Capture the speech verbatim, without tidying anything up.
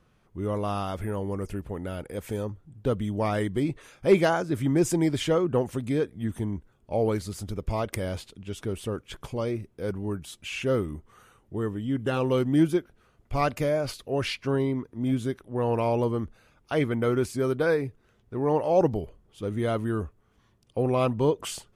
We are live here on one oh three point nine F M W Y A B. Hey, guys, if you miss any of the show, don't forget you can always listen to the podcast. Just go search Clay Edwards Show. Wherever you download music, podcast, or stream music, we're on all of them. I even noticed the other day that we're on Audible. So if you have your online books,